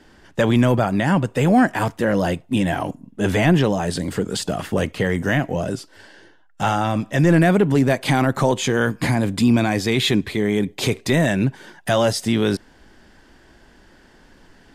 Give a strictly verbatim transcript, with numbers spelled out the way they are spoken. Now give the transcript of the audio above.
that we know about now, but they weren't out there like, you know, evangelizing for this stuff like Cary Grant was. Um, and then inevitably that counterculture kind of demonization period kicked in. L S D was